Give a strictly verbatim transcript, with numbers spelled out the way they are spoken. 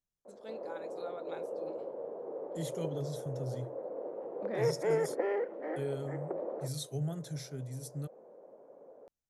Das bringt gar nichts, oder was meinst du? Ich glaube, das ist Fantasie. Das Okay. ist dieses, ähm, dieses Romantische, dieses